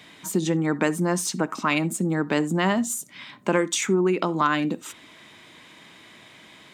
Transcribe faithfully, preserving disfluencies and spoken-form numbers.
message in your business to the clients in your business that are truly aligned.